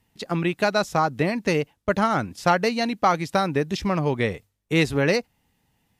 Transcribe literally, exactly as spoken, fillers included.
America ਦਾ ਸਾਥ ਦੇਣ ਤੇ ਪਠਾਨ ਸਾਡੇ ਯਾਨੀ ਪਾਕਿਸਤਾਨ ਦੇ ਦੁਸ਼ਮਣ ਹੋ ਗਏ। ਇਸ ਵੇਲੇ